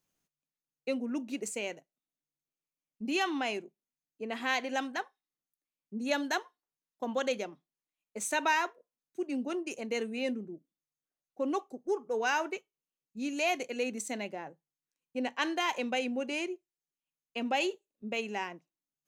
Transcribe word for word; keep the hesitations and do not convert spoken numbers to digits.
e ngu luggiɗo seeɗa. Ndiyam mayru ina haaɗi lamɗam, ndiyam ɗam ko mboɗejam e sababu puɗi gondi e nder wendu ndu, ko nokku ɓurɗo wawde yileede e leydi Sénégal, ina anda e mbayi moderi e mbayi mbeylandi.